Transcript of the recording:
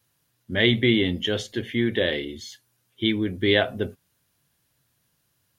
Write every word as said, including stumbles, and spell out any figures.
Maybe in just a few days he would be at the